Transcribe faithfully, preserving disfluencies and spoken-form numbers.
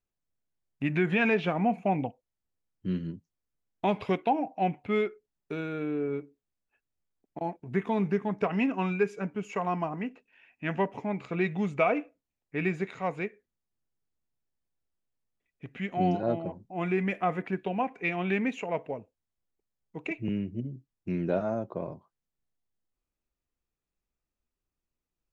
Il devient légèrement fondant. Mhm. Entre-temps, on peut, euh, on- dès qu'on dès qu'on termine, on le laisse un peu sur la marmite et on va prendre les gousses d'ail et les écraser. Et puis, on, on- D'accord. on les met avec les tomates et on les met sur la poêle. OK? Mhm. D'accord.